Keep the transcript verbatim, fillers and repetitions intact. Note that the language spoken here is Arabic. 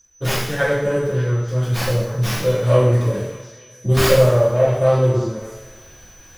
بس في حاجات تانية أنت ما جربتهاش الصراحة، بس هقول لك يعني. بص أنا بعرف أعمل